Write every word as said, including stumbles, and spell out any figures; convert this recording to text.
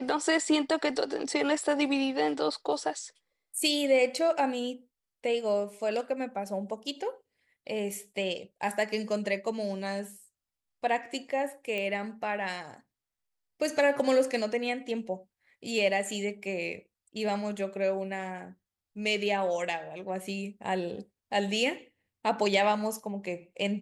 Entonces siento que tu atención está dividida en dos cosas. Sí, de hecho, a mí, te digo, fue lo que me pasó un poquito, este, hasta que encontré como unas prácticas que eran para, pues para como los que no tenían tiempo. Y era así de que íbamos, yo creo, una media hora o algo así al, al día. Apoyábamos como que en